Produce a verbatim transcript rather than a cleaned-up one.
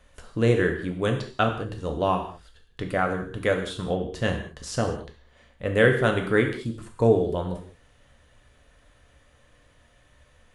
Later he went up into the loft to gather together some old tin to sell it, and there he found a great heap of gold on the